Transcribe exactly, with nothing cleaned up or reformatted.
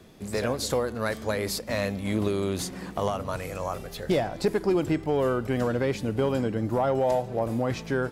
They don't store it in the right place, and you lose a lot of money and a lot of material. Yeah, typically when people are doing a renovation, they're building, they're doing drywall, a lot of moisture.